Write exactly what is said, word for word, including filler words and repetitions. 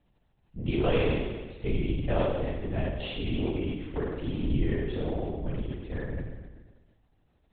Elaine Sadie tells him that she will be fourteen years old when he returns.